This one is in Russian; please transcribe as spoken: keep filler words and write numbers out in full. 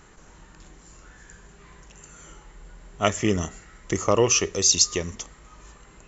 афина ты хороший ассистент